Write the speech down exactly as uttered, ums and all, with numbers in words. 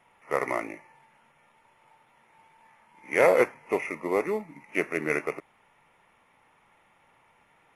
в кармане. Я это то, что говорю, те примеры, которые